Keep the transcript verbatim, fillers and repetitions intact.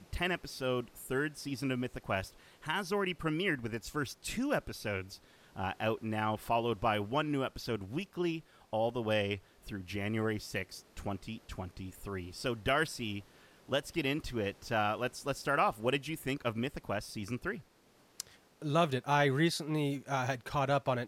ten-episode third season of Mythic Quest has already premiered with its first two episodes uh, out now, followed by one new episode weekly all the way through January sixth, twenty twenty-three. So, Darcy, let's get into it. Uh, let's let's start off. What did you think of Mythic Quest Season three? Loved it. I recently uh, had caught up on it